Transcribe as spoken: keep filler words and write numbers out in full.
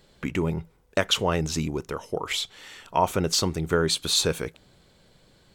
be doing X, Y, and Z with their horse. Often it's something very specific.